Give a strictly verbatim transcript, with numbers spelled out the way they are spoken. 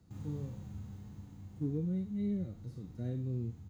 กูกูก็ไม่ไม่แบบสนใจมึง